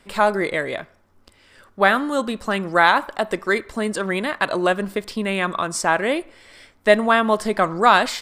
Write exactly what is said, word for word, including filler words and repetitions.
Calgary area. Wham will be playing Wrath at the Great Plains Arena at eleven fifteen a m on Saturday. Then Wham will take on Rush